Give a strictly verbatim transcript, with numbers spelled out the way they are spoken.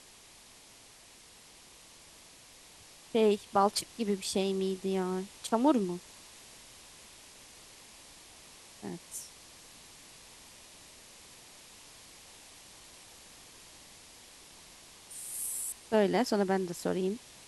Şey, balçık gibi bir şey miydi ya? Çamur mu? Evet. Söyle, sonra ben de sorayım.